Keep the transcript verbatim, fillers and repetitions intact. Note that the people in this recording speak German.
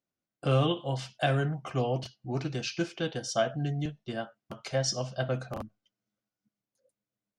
Earl of Arran Claude wurde der Stifter der Seitenlinie der Marquess of Abercorn.